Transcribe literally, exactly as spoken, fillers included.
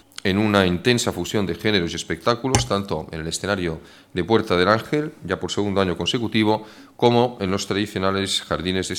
en una intensa fusión de géneros y espectáculos, tanto en el escenario de Puerta del Ángel, ya por segundo año consecutivo, como en los tradicionales jardines de